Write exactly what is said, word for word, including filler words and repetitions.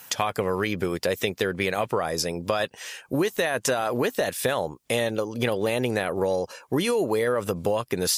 talk of a reboot, I think there would be an uprising. But with that, uh, with that film and, you know, landing that role, were you aware of the book and the